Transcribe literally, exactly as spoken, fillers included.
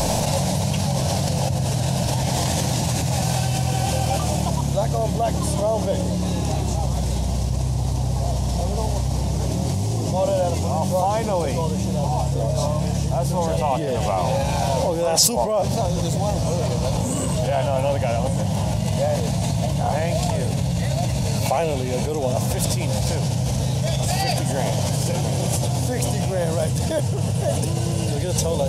Black on black, strong victory. Oh, finally. That's what we're talking yeah. about. Oh, yeah, that's super. Yeah, no, another guy. Okay. Thank you. Finally, a good one. fifteen, too. That's fifty grand. sixty grand right there. Look at the toe like